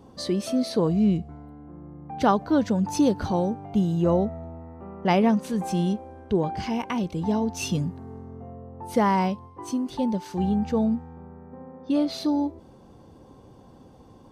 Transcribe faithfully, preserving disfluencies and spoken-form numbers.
随心所欲，找各种借口理由来让自己躲开爱的邀请。在今天的福音中，耶稣